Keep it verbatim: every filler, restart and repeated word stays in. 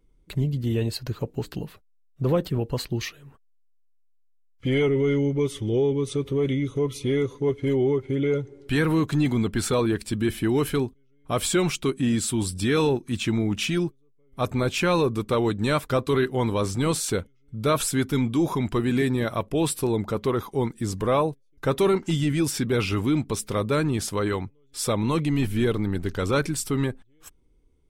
книги «Деяния святых апостолов». Давайте его послушаем. «Первое оба слова сотворих о всех во Феофиле». «Первую книгу написал я к тебе, Феофил, о всем, что Иисус делал и чему учил, от начала до того дня, в который Он вознесся, дав Святым Духом повеление апостолам, которых Он избрал, которым и явил себя живым по страдании Своем, со многими верными доказательствами,